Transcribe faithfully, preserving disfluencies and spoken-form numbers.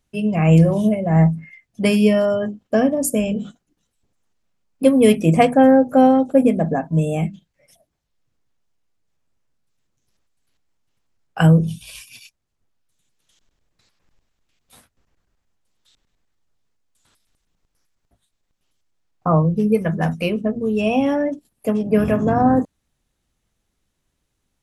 nguyên ngày luôn hay là đi ờ, tới đó xem? Giống như chị thấy có có có Dinh Độc Lập nè. Ừ. Ồ, nhưng Dinh Độc Lập kiểu phải mua vé á, trong vô trong đó